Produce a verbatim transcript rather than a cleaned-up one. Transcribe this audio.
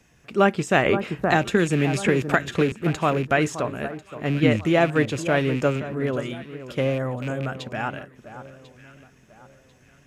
Like you say, like you say our tourism industry is practically entirely based on it, and yet the average Australian doesn't really care or know much about it.